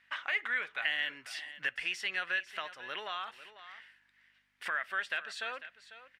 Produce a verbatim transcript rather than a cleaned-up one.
I agree with that. And the pacing of it felt a little off. For a first episode,